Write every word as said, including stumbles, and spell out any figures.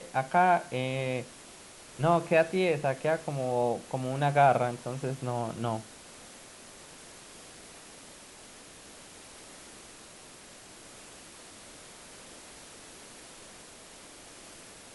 acá, eh, no, queda tiesa, queda como, como una garra, entonces no, no.